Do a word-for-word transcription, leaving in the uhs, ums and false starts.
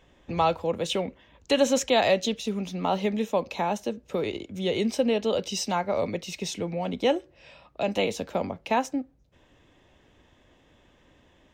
en meget kort version. Det, der så sker, er, at Gypsy, hun sådan meget hemmelig får en kæreste på, via internettet, og de snakker om, at de skal slå moren ihjel. Og en dag så kommer kæresten